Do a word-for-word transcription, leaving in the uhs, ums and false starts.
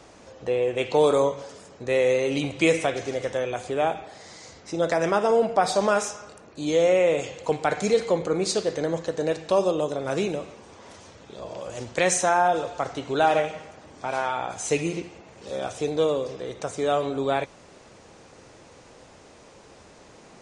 de decoro, de limpieza que tiene que tener la ciudad, sino que además damos un paso más y es compartir el compromiso que tenemos que tener todos los granadinos, las empresas, los particulares, para seguir eh, haciendo de esta ciudad un lugar